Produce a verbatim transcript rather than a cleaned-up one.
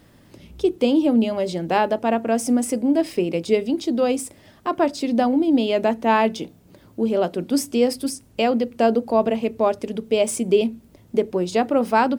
que tem reunião agendada para a próxima segunda-feira, dia vinte e dois, a partir da uma e meia da tarde. O relator dos textos é o deputado Cobra, repórter do P S D. Depois de aprovado